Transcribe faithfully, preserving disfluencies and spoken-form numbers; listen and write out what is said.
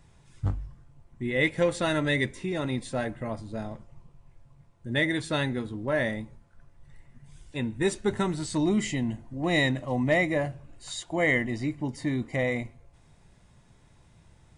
The a cosine omega t on each side crosses out. The negative sign goes away. And this becomes a solution when omega squared is equal to k